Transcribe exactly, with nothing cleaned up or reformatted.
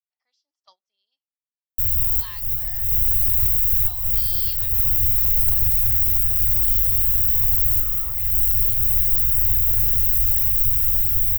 Christian Stolte, Ricky Flagler, Tony, I'm Ferraris. Yes.